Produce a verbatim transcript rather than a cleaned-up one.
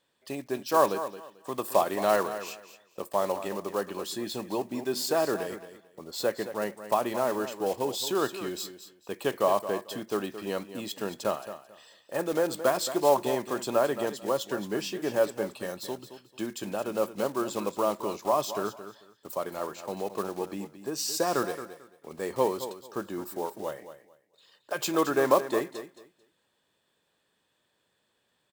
eighteenth in Charlotte for the Fighting Irish. The final game of the regular season will be this Saturday when the second-ranked Fighting Irish will host Syracuse, the kickoff at two thirty p m Eastern Time. And the men's basketball game for tonight against Western Michigan has been canceled due to not enough members on the Broncos roster. The Fighting Irish home opener will be this Saturday when they host Purdue Fort Wayne. That's your Notre Dame update.